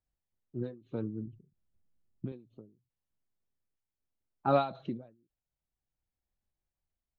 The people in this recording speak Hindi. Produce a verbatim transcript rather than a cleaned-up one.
बिल्कुल, बिल्कुल, बिल्कुल। अब आपकी बारी।